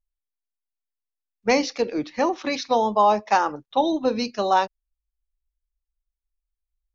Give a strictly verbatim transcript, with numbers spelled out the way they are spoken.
Minsken út heel Fryslân wei kamen tolve wiken lang